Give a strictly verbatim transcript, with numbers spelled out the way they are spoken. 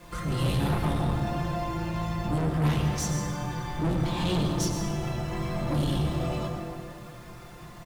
Creator all, we write, we paint, we